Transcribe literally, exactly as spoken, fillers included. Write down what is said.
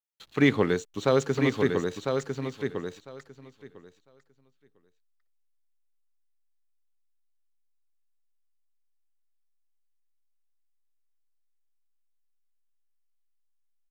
Frijoles, ¿tú sabes qué son los frijoles? ¿Tú sabes qué son los frijoles? ¿Tú sabes qué son los frijoles? ¿Tú sabes qué son los frijoles?